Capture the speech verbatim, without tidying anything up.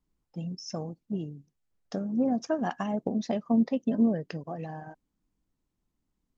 Tính xấu thì tớ nghĩ là chắc là ai cũng sẽ không thích những người, kiểu, gọi là